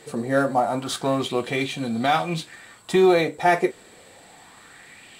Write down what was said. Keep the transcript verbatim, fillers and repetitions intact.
from here at my undisclosed location in the mountains to a packet